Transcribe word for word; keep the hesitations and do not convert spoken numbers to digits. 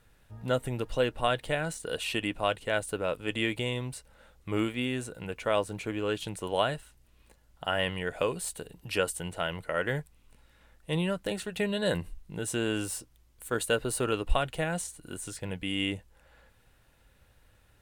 Nothing to Play podcast, a shitty podcast about video games, movies, and the trials and tribulations of life. I am your host, Justin Time Carter. And you know, thanks for tuning in. This is first episode of the podcast. This is going to be